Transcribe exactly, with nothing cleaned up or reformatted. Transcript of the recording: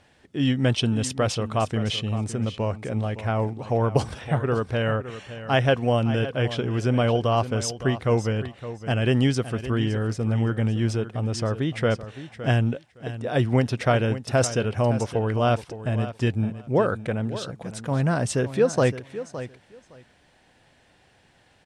You mentioned Nespresso coffee machines in the book and like how horrible they are to repair. I had one that actually it was in my old office pre-COVID, and I didn't use it for three years, and then we were going to use it on this R V trip, and I went to try to test it at home before we left, and it didn't work. And I'm just like, what's going on? I said, it feels like